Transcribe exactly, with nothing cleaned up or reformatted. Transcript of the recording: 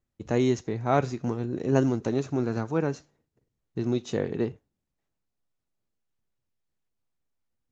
y despejarse, como en, en las montañas, como en las afueras, es muy chévere.